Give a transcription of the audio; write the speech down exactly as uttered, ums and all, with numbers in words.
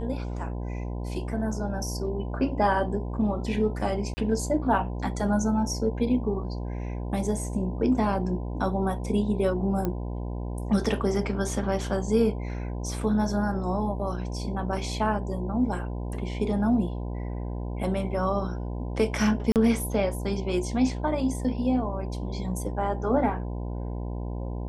alertar. Fica na Zona Sul e cuidado com outros lugares que você vá. Até na Zona Sul é perigoso. Mas assim, cuidado. Alguma trilha, alguma outra coisa que você vai fazer, se for na Zona Norte, na Baixada, não vá. Prefira não ir. É melhor pecar pelo excesso às vezes. Mas fora isso, o Rio é ótimo, gente. Você vai adorar.